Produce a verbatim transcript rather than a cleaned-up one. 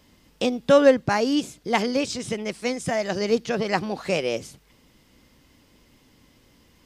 en todo el país las leyes en defensa de los derechos de las mujeres.